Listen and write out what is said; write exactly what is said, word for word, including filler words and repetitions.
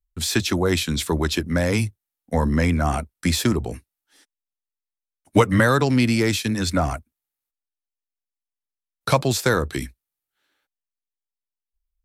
of situations for which it may or may not be suitable. What marital mediation is not. Couples therapy.